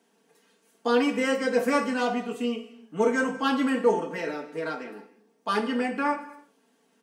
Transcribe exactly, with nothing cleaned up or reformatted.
पानी दे के तो फिर जनाब भी तुसी मुर्गे नूं पाँच मिनट होर फेरा फेरा देना, पाँच मिनट